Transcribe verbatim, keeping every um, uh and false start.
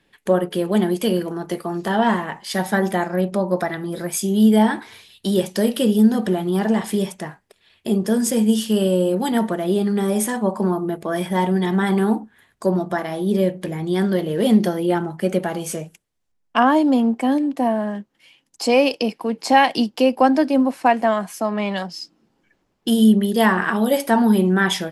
porque bueno, viste que como te contaba, ya falta re poco para mi recibida y estoy queriendo planear la fiesta. Entonces dije, bueno, por ahí en una de esas vos como me podés dar una mano como para ir eh, planeando el evento, digamos, ¿qué te parece? Ay, me encanta. Che, escucha, ¿y qué? ¿Cuánto tiempo falta más o menos? Y mirá, ahora estamos en mayo.